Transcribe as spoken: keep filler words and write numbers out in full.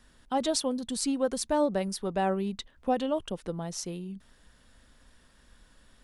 I just wanted to see where the Spellbanks were buried, quite a lot of them, I see.